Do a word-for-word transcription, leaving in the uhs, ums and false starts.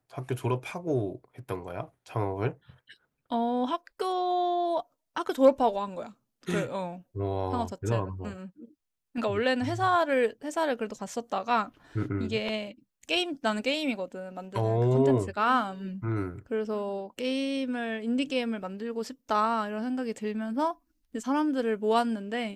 학교 졸업하고 했던 거야? 창업을? 어, 학교, 학교 졸업하고 한 거야. 그, 어, 창업 와, 자체는. 대단하다. 응. 그러니까 음, 원래는 회사를, 회사를 그래도 갔었다가 음, 음. 이게 게임, 나는 게임이거든. 만드는 그 어, 컨텐츠가. 음. 음, 그래서 게임을, 인디게임을 만들고 싶다. 이런 생각이 들면서 이제 사람들을 모았는데